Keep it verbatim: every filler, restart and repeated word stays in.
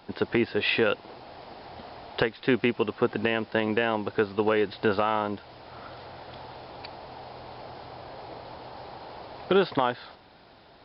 It's a piece of shit. It takes two people to put the damn thing down because of the way it's designed. But it's nice.